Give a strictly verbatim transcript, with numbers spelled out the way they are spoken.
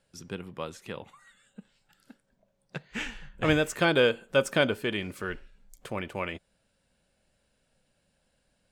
is a bit of a buzzkill. I mean, that's kind of that's kind of fitting for twenty twenty.